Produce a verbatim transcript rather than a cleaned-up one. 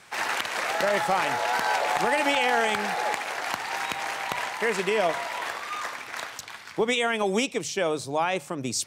Very fine. We're going to be airing... Here's the deal. We'll be airing a week of shows live from the